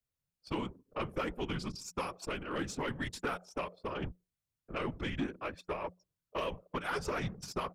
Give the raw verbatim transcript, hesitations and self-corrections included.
So I'm thankful there's a stop sign there, right? So I reached that stop sign, and I obeyed it. I stopped. Um, but as I stopped